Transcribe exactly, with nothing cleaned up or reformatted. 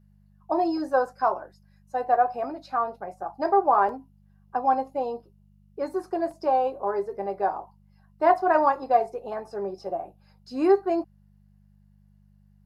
only use those colors. So I thought, okay, I'm going to challenge myself. Number one, I want to think, is this going to stay or is it going to go? That's what I want you guys to answer me today. Do you think